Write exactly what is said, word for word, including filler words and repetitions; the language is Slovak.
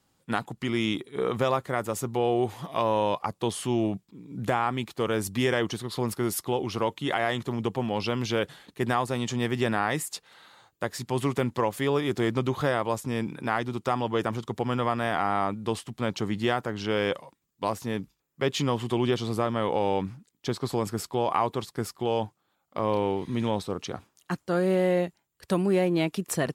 nakúpili veľakrát za sebou a to sú dámy, ktoré zbierajú československé sklo už roky a ja im k tomu dopomôžem, že keď naozaj niečo nevedia nájsť, tak si pozrú ten profil, je to jednoduché a vlastne nájdu to tam, lebo je tam všetko pomenované a dostupné, čo vidia, takže vlastne väčšinou sú to ľudia, čo sa zaujímajú o československé sklo, autorské sklo minulého storočia. A to je, k tomu je aj nejaký cert,